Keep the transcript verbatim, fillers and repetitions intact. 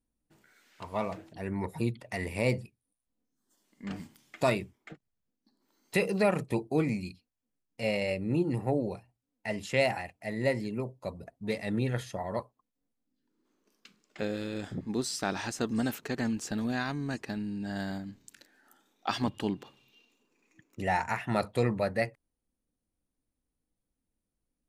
غلط، المحيط الهادي. مم. طيب، تقدر تقول لي آه مين هو الشاعر الذي لقب بأمير الشعراء؟ أه بص، على حسب ما انا فاكرها من ثانوية عامة كان آه، احمد طلبة. لا، أحمد طلبة ده